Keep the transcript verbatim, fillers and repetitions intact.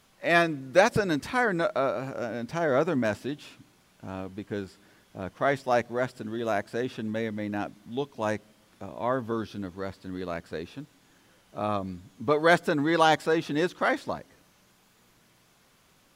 And that's an entire, uh, an entire other message, uh, because uh, Christ-like rest and relaxation may or may not look like uh, our version of rest and relaxation. Um, but rest and relaxation is Christ-like.